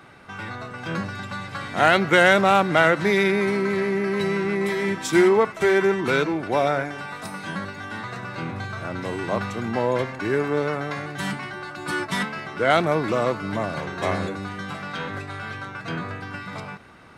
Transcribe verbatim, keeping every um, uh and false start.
And then I married me to a pretty little wife, and I loved her more dearer than I love my life.